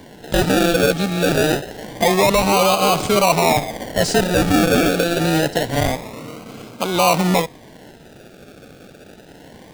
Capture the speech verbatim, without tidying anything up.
جلها أولها وآخرها وسرها وعلانيتها. اللهم